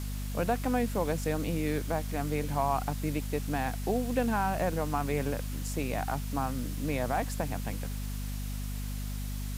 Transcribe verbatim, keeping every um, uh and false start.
Och där kan man ju fråga sig om E U verkligen vill ha att det är viktigt med orden här eller om man vill se att man mer verkstad helt enkelt.